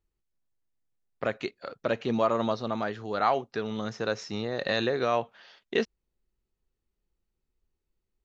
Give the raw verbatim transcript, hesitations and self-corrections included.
Pra que, para quem mora numa zona mais rural, ter um lancer assim é, é legal.